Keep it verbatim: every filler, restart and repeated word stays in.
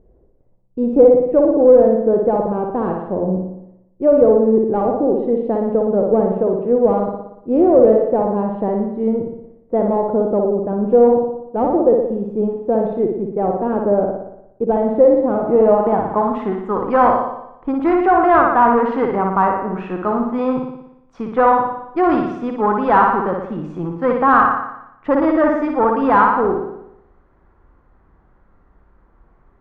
以前中国人则叫它大虫，又由于老虎是山中的万兽之王，也有人叫它山君。在猫科动物当中，老虎的体型算是比较大的，一般身长约有两公尺左右，平均重量大约是两百五十公斤。其中又以西伯利亚虎的体型最大，成年的西伯利亚虎